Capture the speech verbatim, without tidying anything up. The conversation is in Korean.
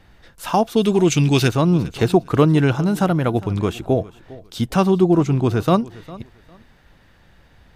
사업소득으로 준 곳에선 계속 그런 일을 하는 사람이라고 본 것이고, 기타 소득으로 준 곳에선